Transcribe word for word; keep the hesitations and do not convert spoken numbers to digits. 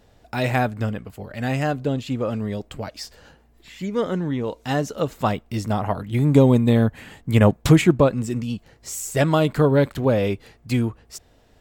I have done it before, and I have done Shiva Unreal twice. Shiva Unreal as a fight is not hard. You can go in there, you know, push your buttons in the semi-correct way, do